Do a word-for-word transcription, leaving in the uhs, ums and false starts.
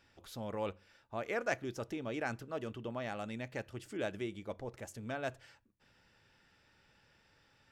Oxonról. Ha érdeklődsz a téma iránt, nagyon tudom ajánlani neked, hogy füleld végig a podcastünk mellett.